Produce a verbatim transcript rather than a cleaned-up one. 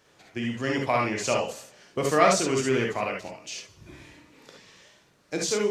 that you bring upon yourself. But for us, it was really a product launch. And so